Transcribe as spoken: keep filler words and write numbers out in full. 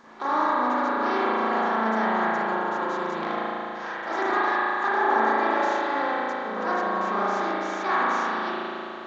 哦，我也有听到他们在玩这个魔兽世界，但是他们他们玩的那个是我不知道怎么说，是象棋。